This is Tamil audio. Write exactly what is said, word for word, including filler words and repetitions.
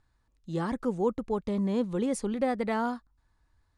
யாருக்கு வோட்டு போட்டேன்னு வெளிய சொல்லிடாதடா.